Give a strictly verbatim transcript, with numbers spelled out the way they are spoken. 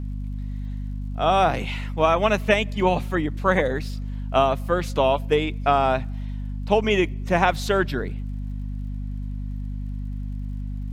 Uh, well, I want to thank you all for your prayers. Uh, first off, they uh, told me to, to have surgery.